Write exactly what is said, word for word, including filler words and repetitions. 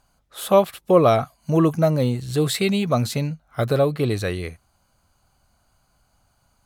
सफ्टबलआ मुलुगनाङै जौसे नि बांसिन हादोराव गेलेजायो।